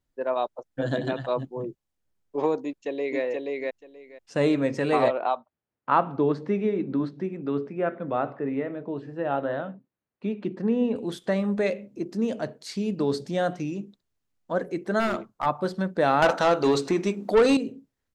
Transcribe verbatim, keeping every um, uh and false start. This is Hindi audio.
जरा वापस कर देना, तो अब वो वो दिन चले गए चले गए चले गए सही में चले गए। और अब आप दोस्ती की दोस्ती की दोस्ती की आपने बात करी है, मेरे को उसी से याद आया कि कितनी उस टाइम पे इतनी अच्छी दोस्तियां थी और इतना आपस में प्यार था, दोस्ती थी, कोई